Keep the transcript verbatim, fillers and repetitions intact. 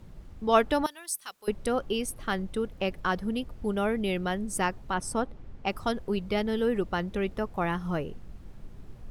বৰ্তমানৰ স্থাপত্য এই স্থানটোত এক আধুনিক পুনৰ নিৰ্মাণ যাক পাছত এখন উদ্যানলৈ ৰূপান্তৰিত কৰা হয়।